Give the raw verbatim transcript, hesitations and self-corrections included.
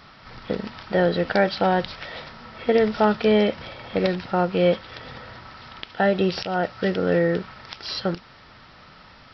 And those are card slots. Hidden pocket, hidden pocket, I D slot, wiggler, some